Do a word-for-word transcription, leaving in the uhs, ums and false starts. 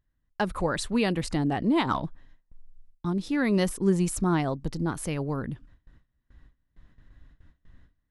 Of course, we understand that now. On hearing this, Lizzie smiled but did not say a word.